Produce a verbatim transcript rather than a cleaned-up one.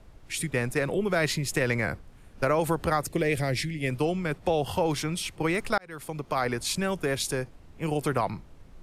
studenten en onderwijsinstellingen. Daarover praat collega Julien Dom met Paul Gozens, projectleider van de pilot sneltesten in Rotterdam.